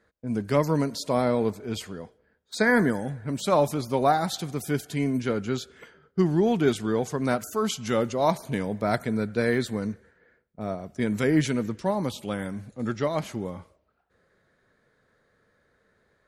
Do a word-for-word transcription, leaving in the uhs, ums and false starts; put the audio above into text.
in the government style of Israel. Samuel himself is the last of the fifteen judges who ruled Israel from that first judge, Othniel, back in the days when uh, the invasion of the Promised Land under Joshua.